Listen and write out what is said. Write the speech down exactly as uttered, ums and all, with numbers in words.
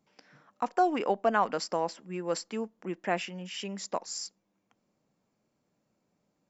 After we opened out the stores we were still replenishing stocks